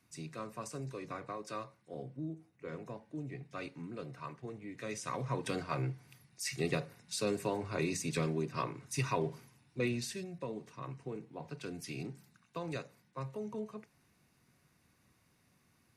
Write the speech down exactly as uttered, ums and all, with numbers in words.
期間發生巨大爆炸，俄烏兩國官員第五輪談判預計稍後進行。前一日，雙方喺視像會談之後，未宣布談判獲得進展。當日，白宮高級